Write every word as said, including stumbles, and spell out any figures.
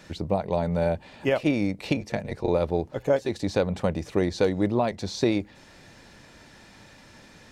There's the black line there. Yep. Key key technical level. Okay. sixty-seven twenty-three. So we'd like to see